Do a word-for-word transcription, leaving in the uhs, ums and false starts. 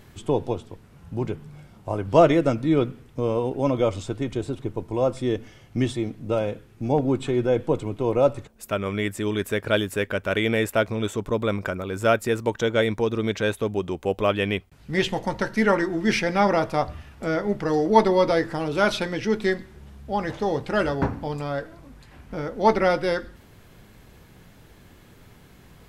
sto posto budžet. Ali bar jedan dio onoga što se tiče srpske populacije mislim da je moguće i da je potrebno to raditi. Stanovnici ulice Kraljice Katarine istaknuli su problem kanalizacije zbog čega im podrumi često budu poplavljeni. Mi smo kontaktirali u više navrata e, upravo vodovoda i kanalizacije, međutim oni to traljavo onaj, e, odrade.